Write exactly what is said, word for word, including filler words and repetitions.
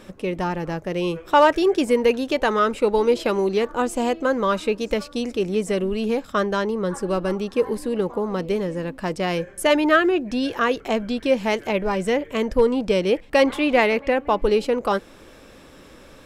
किरदार अदा करें। ख़वातीन की ज़िंदगी के तमाम शोबों में शमूलियत और सेहतमंद माशरे की तश्कील के लिए ज़रूरी है ख़ानदानी मनसूबाबंदी के उसूलों को मद्देनज़र रखा जाए। सेमिनार में डी आई एफ डी के health adviser Anthony डेले, country director population